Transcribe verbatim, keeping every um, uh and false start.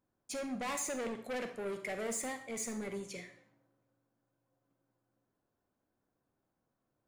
La base del cuerpo y cabeza es amarilla.